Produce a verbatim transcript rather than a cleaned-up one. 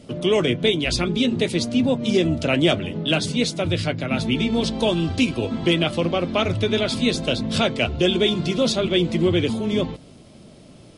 Folclore, peñas, ambiente festivo y entrañable. Las fiestas de Jaca las vivimos contigo. Ven a formar parte de las fiestas. Jaca, del veintidós al veintinueve de junio.